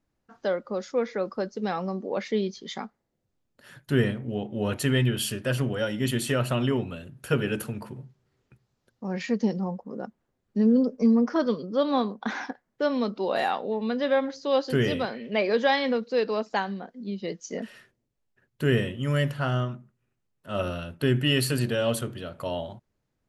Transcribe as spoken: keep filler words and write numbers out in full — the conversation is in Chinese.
master 课、硕士的课基本上跟博士一起上。对，我我这边就是，但是我要一个学期要上六门，特别的痛苦。我是挺痛苦的。你们你们课怎么这么这么多呀？我们这边硕士基对本哪个专业都最多三门一学期。对，因为它呃对毕业设计的要求比较高。